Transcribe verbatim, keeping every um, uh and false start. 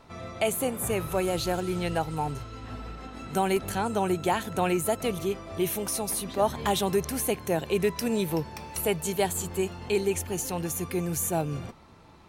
S N C F Voyageurs Ligne Normande. Dans les trains, dans les gares, dans les ateliers, les fonctions support, agents de tout secteur et de tout niveau. Cette diversité est l'expression de ce que nous sommes.